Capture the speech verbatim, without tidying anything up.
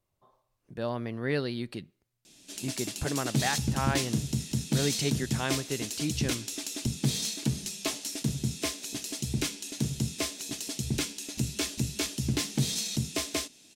Bill, I mean, really, you could you could put him on a back tie and really take your time with it and teach him.